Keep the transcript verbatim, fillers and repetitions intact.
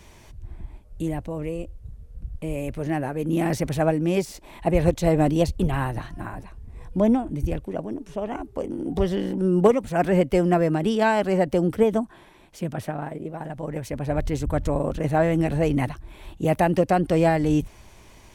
Y la pobre, eh, pues nada, venía, se pasaba el mes, había ocho Ave Marías y nada, nada. Bueno, decía el cura, bueno, pues ahora, pues, pues bueno, pues ahora récete una Ave María, rézate un credo. Se pasaba, iba la pobre, se pasaba tres o cuatro, rezaba, venga, rezaba y nada. Y a tanto, tanto ya le